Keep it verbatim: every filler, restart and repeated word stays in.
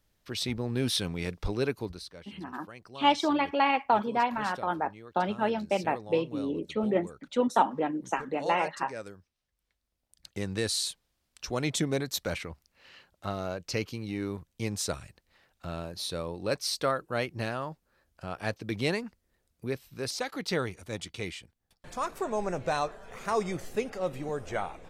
foreseeable Newsom. We had political discussions นะคะ with Frank แค่ Luntz ช่วง and with แรก ๆ ตอนที่ Nicholas ได้มาตอน Kristof แบ of บ the New York ตอนที่เขา Times ยัง and เป็นแบบ Sarah เบบี Longwell with the ช่วงเดือน Bulwark. ช่วง สอง เดือน We สาม put เดือน all แรก that ค่ะ together in this twenty-two minute special, uh, taking you inside. Uh, so let's start right now uh, at the beginning with the Secretary of Education. Talk for a moment about how you think of your job.